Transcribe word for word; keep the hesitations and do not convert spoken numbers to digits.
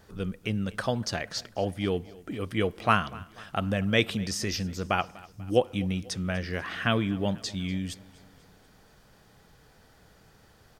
them in the context of your of your plan, and then making decisions about what you need to measure, how you want to use